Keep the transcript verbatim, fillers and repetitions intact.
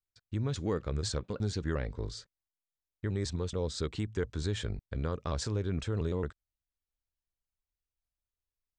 You must work on the suppleness of your ankles. Your knees must also keep their position and not oscillate internally or